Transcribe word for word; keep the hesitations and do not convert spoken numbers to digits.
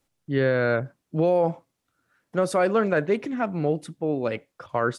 Yeah. Well, no, so I learned that they can have multiple like car